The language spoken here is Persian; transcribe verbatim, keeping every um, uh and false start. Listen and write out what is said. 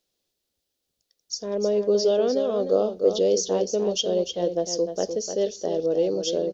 سرمایه‌گذاران آگاه به‌جای سلب مشارکت و صحبت صرف درباره مشارکت